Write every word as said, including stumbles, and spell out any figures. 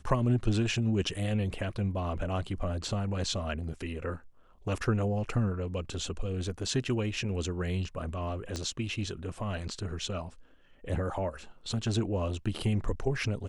prominent position which Anne and Captain Bob had occupied side by side in the theater left her no alternative but to suppose that the situation was arranged by Bob as a species of defiance to herself, and her heart, such as it was, became proportionately